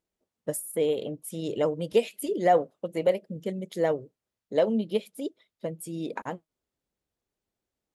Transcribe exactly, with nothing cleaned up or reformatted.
بس أنتِ لو نجحتِ لو، خدي بالِك من كلمة لو، لو نجحتِ فأنتِ عن